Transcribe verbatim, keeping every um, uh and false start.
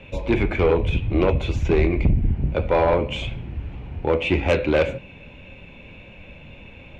It's difficult not to think about what she had left.